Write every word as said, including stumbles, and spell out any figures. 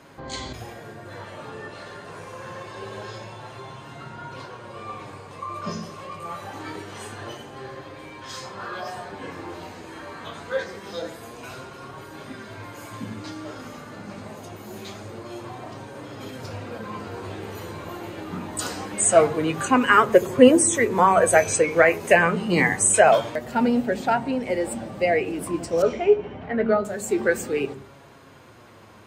So when you come out, the Queen Street Mall is actually right down here. So if you're coming for shopping, it is very easy to locate, and the girls are super sweet.